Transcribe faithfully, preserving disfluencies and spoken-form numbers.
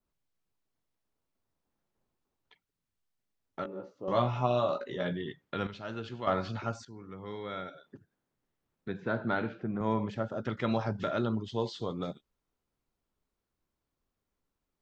انا الصراحه يعني انا مش عايز اشوفه علشان حاسه اللي هو من ساعه ما عرفت ان هو مش عارف قتل كام واحد بقلم رصاص ولا